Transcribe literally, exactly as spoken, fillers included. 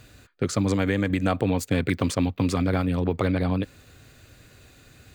tak samozrejme vieme byť nápomocní aj pri tom samotnom zameraní alebo premeraní.